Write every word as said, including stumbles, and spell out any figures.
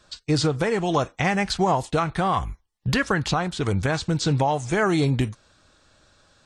is available at annex wealth dot com. Different types of investments involve varying degrees